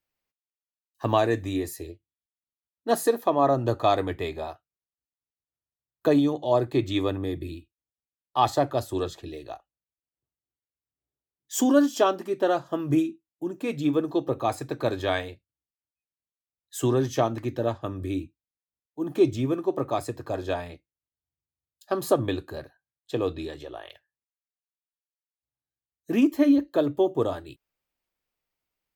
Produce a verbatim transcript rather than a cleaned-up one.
ہمارے دیے سے نہ صرف ہمارا اندھکار مٹے گا، کئیوں اور کے جیون میں بھی آشا کا سورج کھلے گا۔ سورج چاند کی طرح ہم بھی ان کے جیون کو پرکاشت کر جائیں، سورج چاند کی طرح ہم بھی ان کے جیون کو پرکاشت کر جائیں۔ ہم سب مل کر چلو دیا جلائیں۔ ریت ہے یہ کلپوں پرانی،